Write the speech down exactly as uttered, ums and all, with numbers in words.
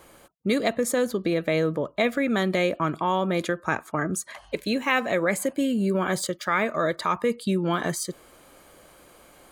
New episodes will be available every Monday on all major platforms. If you have a recipe you want us to try or a topic you want us to